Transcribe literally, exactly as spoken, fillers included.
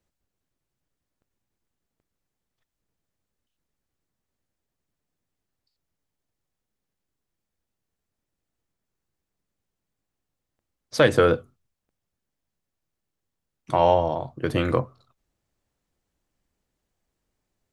赛车的。哦，有听过。